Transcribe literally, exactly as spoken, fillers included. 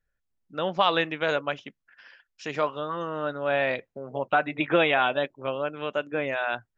Não valendo de verdade, mas tipo, você jogando, é, com vontade de ganhar, né? Jogando com vontade de ganhar.